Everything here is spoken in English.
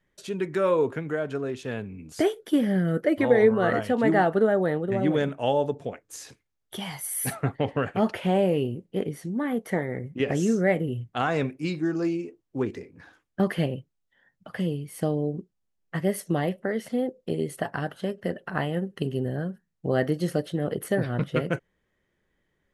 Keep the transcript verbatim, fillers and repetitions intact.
question to go. Congratulations. Thank you. Thank you very all much. Right. Oh my you, God. What do I win? What do I you win? You win all the points. Yes. All right. Okay. It is my turn. Yes. Are you ready? I am eagerly waiting. Okay. Okay. So I guess my first hint is the object that I am thinking of. Well, I did just let you know it's an object.